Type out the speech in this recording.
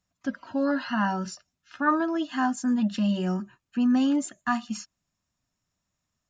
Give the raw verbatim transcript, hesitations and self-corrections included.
The courthouse, formerly housing the jail, remains a historic